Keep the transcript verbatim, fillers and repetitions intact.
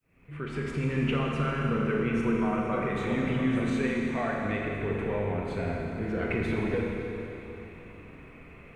For sixteen inch on center, but they're easily modified. Okay, so you can use the same part and make it for twelve on center. Exactly. Okay, so we got